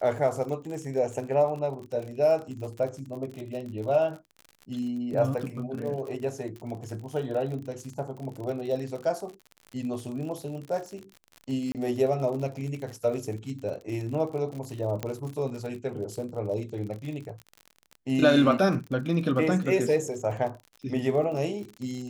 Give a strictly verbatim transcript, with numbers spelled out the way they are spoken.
Ajá, o sea, no tienes idea, sangraba una brutalidad y los taxis no me querían llevar y No hasta te que puedo creer. uno, ella se, como que se puso a llorar y un taxista fue como que, bueno, ya le hizo caso y nos subimos en un taxi y me llevan a una clínica que estaba ahí cerquita, eh, no me acuerdo cómo se llama, pero es justo donde es ahorita el Río Centro, al ladito hay una clínica. La del Y Batán, la clínica El Batán, es, creo que es es. ese es, ajá. Sí, Me sí, sí. llevaron ahí y